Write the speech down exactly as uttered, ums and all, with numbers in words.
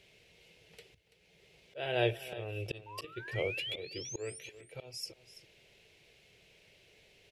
But I found it difficult to get it to work because